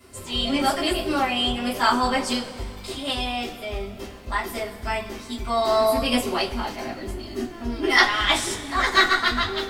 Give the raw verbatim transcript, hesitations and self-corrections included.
We woke up this morning and we saw a whole bunch of kids and lots of fun people. It's the biggest white cock I've ever seen. Oh my gosh.